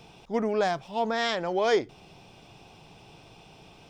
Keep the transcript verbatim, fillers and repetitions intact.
กูดูแลพ่อแม่นะเว้ย